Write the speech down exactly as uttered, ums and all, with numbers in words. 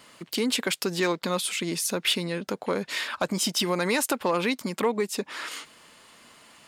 птенчика, что делать? У нас уже есть сообщение такое. Отнесите его на место, положите, не трогайте.